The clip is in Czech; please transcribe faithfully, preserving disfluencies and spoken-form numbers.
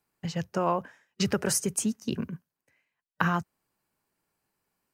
že to, že to prostě cítím. A